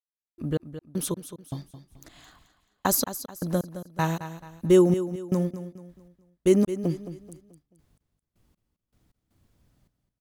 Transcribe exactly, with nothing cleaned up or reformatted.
aso beu benu